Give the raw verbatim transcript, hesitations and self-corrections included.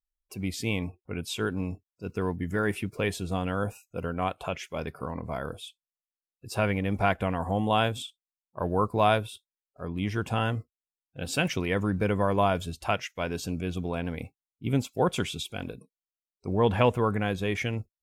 to be seen, but it's certain that there will be very few places on Earth that are not touched by the coronavirus. It's having an impact on our home lives, our work lives, our leisure time, and essentially every bit of our lives is touched by this invisible enemy. Even sports are suspended. The World Health Organization